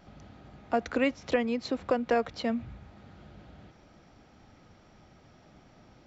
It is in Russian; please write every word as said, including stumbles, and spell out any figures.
открыть страницу вконтакте